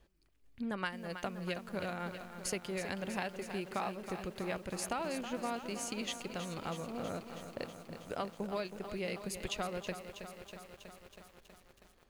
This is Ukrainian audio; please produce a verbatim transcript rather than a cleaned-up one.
на мене, там, як е, всякі енергетики і кава, типу, то я перестала їх вживати, і сішки, там, а, е, алкоголь, типу, я якось почала так